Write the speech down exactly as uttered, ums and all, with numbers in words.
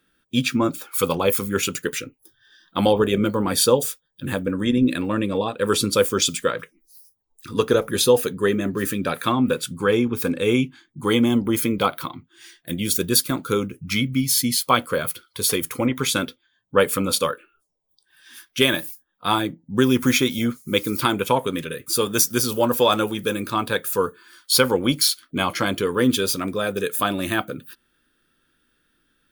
each month for the life of your subscription. I'm already a member myself and have been reading and learning a lot ever since I first subscribed. Look it up yourself at gray man briefing dot com. That's gray with an A, gray man briefing dot com. And use the discount code G B C Spycraft to save twenty percent right from the start. Janet, I really appreciate you making the time to talk with me today. So this this is wonderful. I know we've been in contact for several weeks now trying to arrange this, and I'm glad that it finally happened.